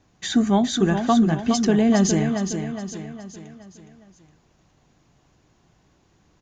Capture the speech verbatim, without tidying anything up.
souvent sous la forme d'un pistolet laser.